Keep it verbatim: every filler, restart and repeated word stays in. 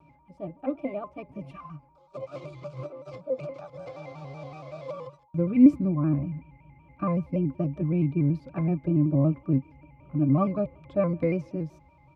I said, okay, I'll take the job. The reason why I think that the radios I have been involved with on a longer term basis